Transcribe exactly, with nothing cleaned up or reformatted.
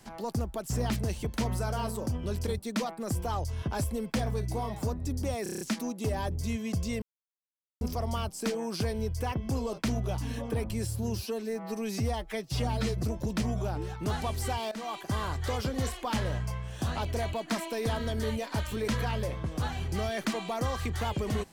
Плотно подсев на хип-хоп заразу. ноль третий год настал, а с ним первый комп. Вот тебе из студии от ди ви ди. Информации уже не так было туго. Треки слушали друзья, качали друг у друга. Но попса и рок, а, тоже не спали. От рэпа постоянно меня отвлекали. Но их поборол хип-хап и мы